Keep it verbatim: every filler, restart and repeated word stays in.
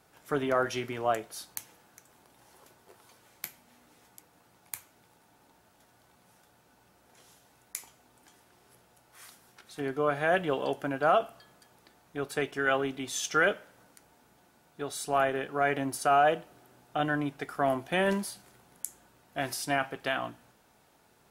for the R G B lights. So you'll go ahead, you'll open it up, you'll take your L E D strip, you'll slide it right inside underneath the chrome pins and snap it down.